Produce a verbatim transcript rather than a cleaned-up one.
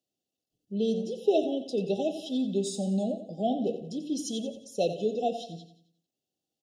Les différentes graphies de son nom rendent difficile sa biographie.